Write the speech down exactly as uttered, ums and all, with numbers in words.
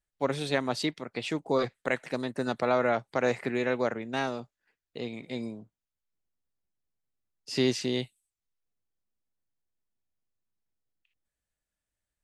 Por eso se llama así, porque shuko es prácticamente una palabra para describir algo arruinado. En, en... Sí, sí.